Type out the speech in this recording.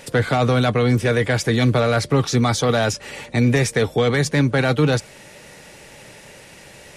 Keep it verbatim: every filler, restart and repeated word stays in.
Despejado en la provincia de Castellón para las próximas horas de este jueves, temperaturas